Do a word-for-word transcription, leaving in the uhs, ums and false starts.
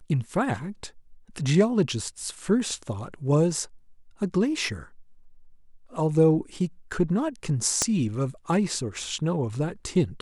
In fact, the geologist's first thought was a glacier, although he could not conceive of ice or snow of that tint